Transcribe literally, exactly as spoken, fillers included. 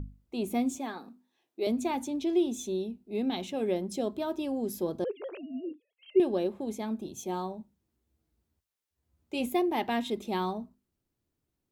第三项，原价金之利息与买受人就标的物所得视为互相抵消。第三百八十条，